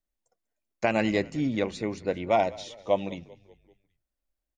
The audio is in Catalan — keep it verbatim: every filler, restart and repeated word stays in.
Tant el llatí i els seus derivats com l'indi.